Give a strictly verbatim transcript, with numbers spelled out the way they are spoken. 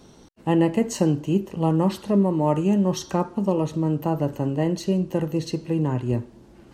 En aquest sentit, la nostra memòria no escapa de l'esmentada tendència interdisciplinària.